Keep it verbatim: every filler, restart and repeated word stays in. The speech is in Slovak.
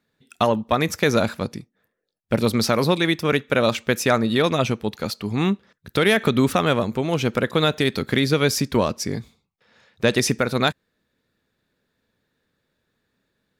alebo panické záchvaty. Preto sme sa rozhodli vytvoriť pre vás špeciálny diel nášho podcastu hm, ktorý ako dúfame vám pomôže prekonať tieto krízové situácie. Dajte si preto na